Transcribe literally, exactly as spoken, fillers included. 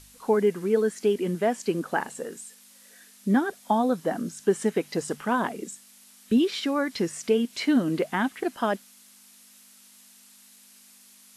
recorded real estate investing classes. Not all of them specific to Surprise. Be sure to stay tuned after the podcast.